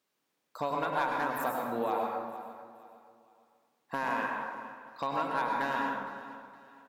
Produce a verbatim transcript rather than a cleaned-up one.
ของนักอาบน้ำฝักบัวห้าของนักอาบน้ำ